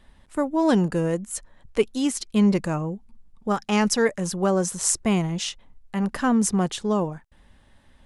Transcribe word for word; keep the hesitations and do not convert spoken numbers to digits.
For woolen goods, the East Indigo will answer as well as the Spanish and comes much lower.